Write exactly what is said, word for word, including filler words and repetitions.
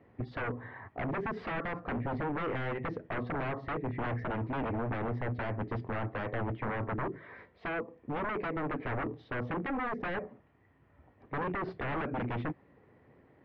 So uh, this is sort of confusing way, and it is also not safe if you accidentally remove any such app which is not that and which you want to do. So you may get into trouble. So simple way is that you need to install application.